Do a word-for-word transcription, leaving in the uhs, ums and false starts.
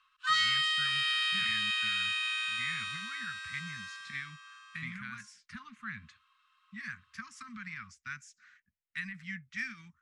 Manstrom, yeah. and uh, yeah, we want your opinions too. And you know what? Tell a friend. Yeah, tell somebody else. That's and if you do,